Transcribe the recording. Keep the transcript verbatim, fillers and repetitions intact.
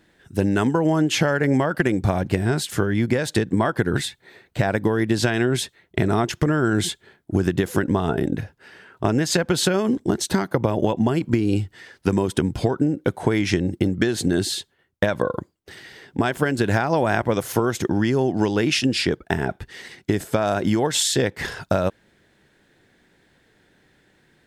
the number one charting marketing podcast for, you guessed it, marketers, category designers, and entrepreneurs with a different mind. On this episode, let's talk about what might be the most important equation in business ever. My friends at Hallo App are the first real relationship app. If uh, you're sick of